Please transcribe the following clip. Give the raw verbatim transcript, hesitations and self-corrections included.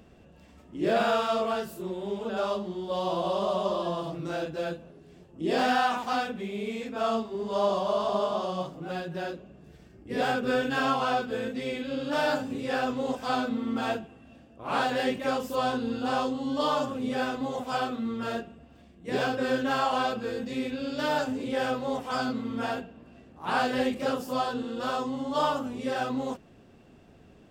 يا رسول الله مدد، يا حبيب الله مدد، يا ابن عبد الله يا محمد، عليك صلى الله يا محمد، يا ابن عبد الله يا محمد، عليك صلى الله يا محمد.